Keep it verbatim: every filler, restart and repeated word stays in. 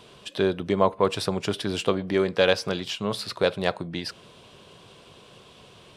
ще добие малко повече самочувствие, защо би бил интересна личност, с която някой би искал